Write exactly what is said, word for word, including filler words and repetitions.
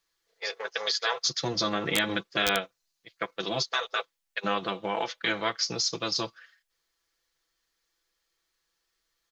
mit dem Islam zu tun, sondern eher mit der, ich glaube, mit Russland, da, genau da, wo er aufgewachsen ist oder so.